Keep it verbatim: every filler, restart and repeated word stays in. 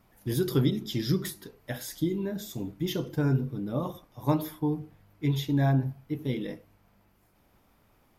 Les autres villes qui jouxtent Erskine sont Bishopton au nord, Renfrew, Inchinnan et Paisley.